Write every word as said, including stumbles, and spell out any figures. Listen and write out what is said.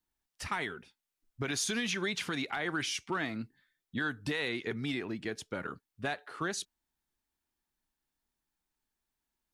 tired. But as soon as you reach for the Irish Spring, your day immediately gets better. That crisp